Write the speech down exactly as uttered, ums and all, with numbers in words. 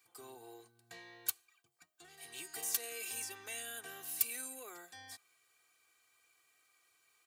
gold. And you could say he's a man of few words.